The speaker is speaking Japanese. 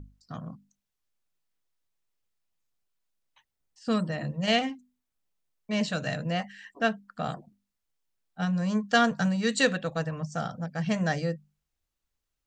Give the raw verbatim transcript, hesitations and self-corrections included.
あ、そうだよね。名所だよね。なんか、あの、インターン、あの、YouTube とかでもさ、なんか変な